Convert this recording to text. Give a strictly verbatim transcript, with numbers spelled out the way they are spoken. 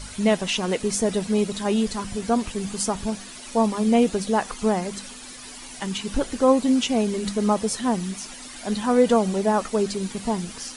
Never shall it be said of me that I eat apple dumpling for supper, while my neighbours lack bread." And she put the golden chain into the mother's hands, and hurried on without waiting for thanks.